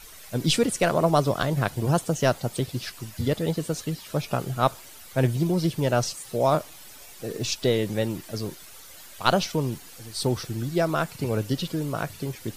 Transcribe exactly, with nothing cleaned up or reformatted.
Ähm, ich würde jetzt gerne aber noch mal so einhaken. Du hast das ja tatsächlich studiert, wenn ich jetzt das richtig verstanden habe. Ich meine, wie muss ich mir das vorstellen, wenn, also war das schon Social Media Marketing oder Digital Marketing, spielt